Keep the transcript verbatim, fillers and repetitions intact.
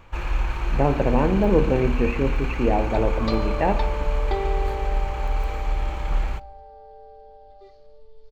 D'altra banda, l'organització social de la comunitat